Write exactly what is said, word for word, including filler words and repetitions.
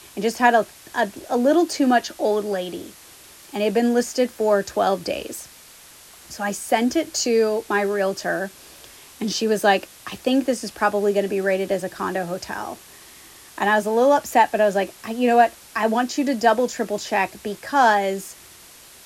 and just had a, a, a little too much old lady. And it had been listed for twelve days. So I sent it to my realtor, and she was like, I think this is probably going to be rated as a condo hotel. And I was a little upset, but I was like, you know what? I want you to double, triple check, because